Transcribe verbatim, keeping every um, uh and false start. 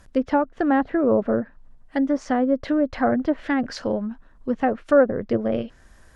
They talked the matter over and decided to return to Frank's home without further delay.